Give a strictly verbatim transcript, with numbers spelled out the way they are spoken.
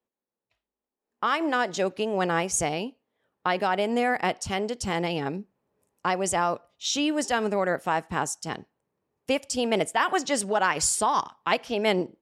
I'm not joking when I say I got in there at ten to ten a.m. I was out. She was done with the order at five past ten. fifteen minutes. That was just what I saw. I came in